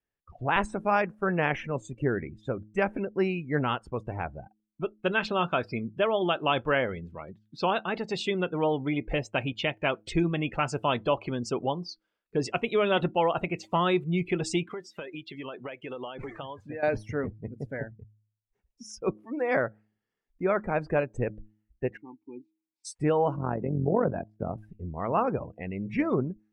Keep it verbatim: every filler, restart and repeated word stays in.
Classified for national security. So definitely you're not supposed to have that. But the National Archives team, they're all like librarians, right? So I, I just assume that they're all really pissed that he checked out too many classified documents at once. Because I think you're allowed to borrow, I think it's five nuclear secrets for each of your like regular library cards. Yeah, that's true. That's fair. So from there, the archives got a tip that Trump was still hiding more of that stuff in Mar-a-Lago. And in June,